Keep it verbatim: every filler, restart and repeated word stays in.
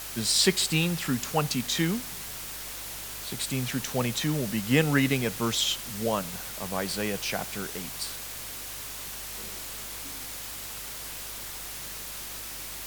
sixteen through twenty-two. sixteen through twenty-two. We'll begin reading at verse one of Isaiah chapter eight.